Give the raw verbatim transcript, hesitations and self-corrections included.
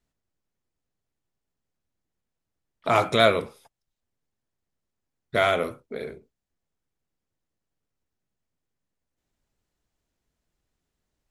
Ah, claro, claro. eh,